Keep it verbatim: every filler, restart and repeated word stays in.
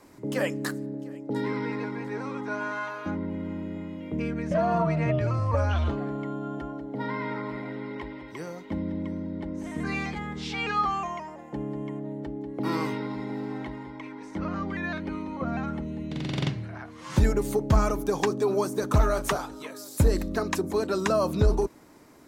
Gang. Even so, we didn't do well. Yeah. See you. Mm. Even so, we didn't do well. Beautiful part of the whole thing was the character. Yes. Take time to put the love, no go.